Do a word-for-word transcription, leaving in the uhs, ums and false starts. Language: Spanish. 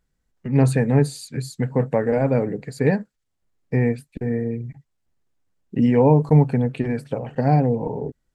no sé, ¿no? Es, es mejor pagada o lo que sea. Este, y o como que no quieres trabajar o